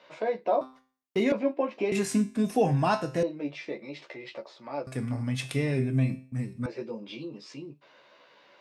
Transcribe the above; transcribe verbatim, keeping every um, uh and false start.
café e tal. E eu vi um podcast assim com um formato até meio diferente do que a gente tá acostumado, que normalmente aqui é meio, meio mais redondinho, assim.